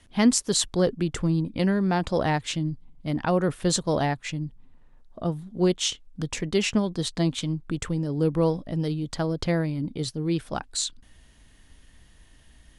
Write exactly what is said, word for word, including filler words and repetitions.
Hence the split between inner mental action and outer physical action, of which the traditional distinction between the liberal and the utilitarian is the reflex.